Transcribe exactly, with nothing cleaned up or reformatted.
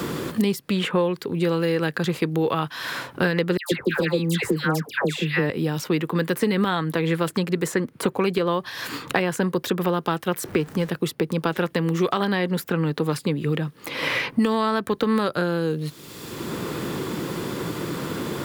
Nejspíš hold udělali lékaři chybu a nebyli připraveni přiznat, že já svoji dokumentaci nemám, takže vlastně kdyby se cokoliv dělo a já jsem potřebovala pátrat zpětně, tak už zpětně pátrat nemůžu, ale na jednu stranu je to vlastně výhoda. No ale potom